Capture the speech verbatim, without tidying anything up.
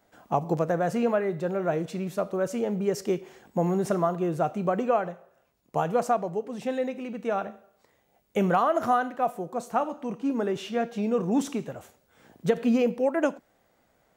आपको पता है वैसे ही हमारे जनरल राहिल शरीफ साहब तो वैसे ही एम बी एस के मोहम्मद बिन सलमान के ज़ाती बॉडीगार्ड है। बाजवा साहब अब वो पोजीशन लेने के लिए भी तैयार है। इमरान खान का फोकस था वो तुर्की, मलेशिया, चीन और रूस की तरफ, जबकि ये इंपोर्टेड